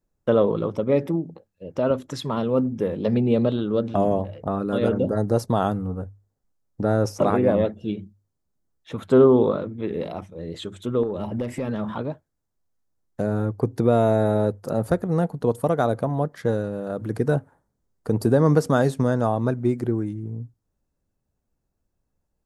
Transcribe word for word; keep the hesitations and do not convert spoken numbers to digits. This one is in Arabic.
انت لو لو تابعته، تعرف تسمع الواد لامين يامال، الواد اه اه، لا الصغير ده ده؟ ده, ده اسمع عنه ده. ده طب الصراحة ايه جامد. رأيك فيه؟ شفت له ب- شفت له اهداف يعني او حاجة؟ آه كنت ب... انا فاكر ان انا كنت بتفرج على كام ماتش آه قبل كده. كنت دايما بسمع اسمه يعني، وعمال بيجري وي...